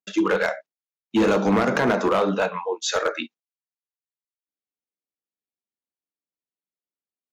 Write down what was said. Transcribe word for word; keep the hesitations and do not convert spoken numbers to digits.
Llobregat i a la Comarca Natural del Montserratí.